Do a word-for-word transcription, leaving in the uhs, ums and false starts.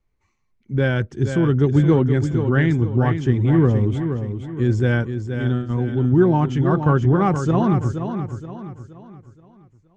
that is that sort of go, we go against the grain with blockchain heroes, heroes is that, is that you know when we're launching our cards, we're not selling them for